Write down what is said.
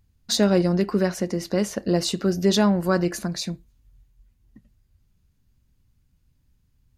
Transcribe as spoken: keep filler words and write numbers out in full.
Les chercheurs ayant découvert cette espèce la supposent déjà en voie d'extinction.